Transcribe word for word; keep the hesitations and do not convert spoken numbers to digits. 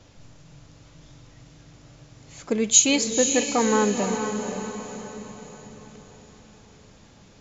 включи супер команда